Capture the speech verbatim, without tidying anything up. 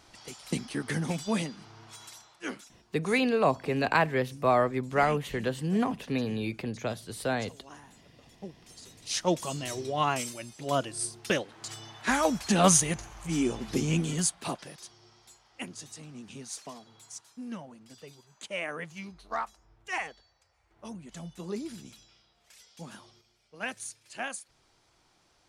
They think you're gonna win. The green lock in the address bar of your browser does not mean you can trust the site. Choke on their wine when blood is spilt. How does it feel being his puppet? Entertaining his followers, knowing that they wouldn't care if you dropped dead. Oh, you don't believe me? Well, let's test